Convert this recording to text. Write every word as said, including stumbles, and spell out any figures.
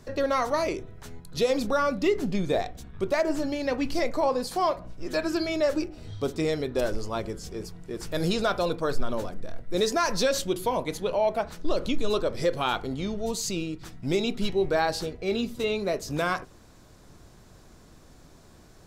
they're not right. James Brown didn't do that. But that doesn't mean that we can't call this funk. That doesn't mean that we, but to him it does. It's like it's, it's, it's, and he's not the only person I know like that. And it's not just with funk, it's with all kinds. Look, you can look up hip hop and you will see many people bashing anything that's not